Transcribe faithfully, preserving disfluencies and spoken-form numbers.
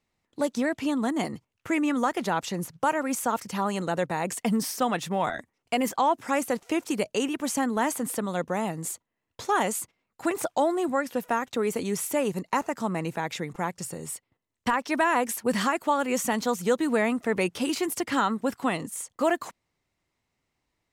Like European linen, premium luggage options, buttery soft Italian leather bags, and so much more. And is all priced at fifty to eighty percent less than similar brands. Plus, Quince only works with factories that use safe and ethical manufacturing practices. Pack your bags with high-quality essentials you'll be wearing for vacations to come with Quince. Go to Qu-